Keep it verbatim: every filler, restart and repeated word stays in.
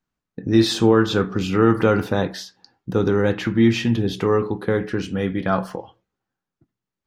These swords are preserved artifacts, though their attribution to historical characters may be doubtful.